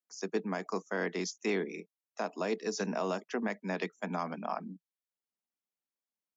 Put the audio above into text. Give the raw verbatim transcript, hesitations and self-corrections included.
exhibit Michael Faraday's theory that light is an electromagnetic phenomenon.